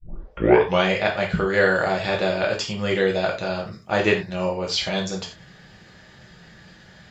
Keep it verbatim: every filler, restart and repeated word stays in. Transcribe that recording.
My at my career, I had a, a team leader that um, I didn't know was trans, and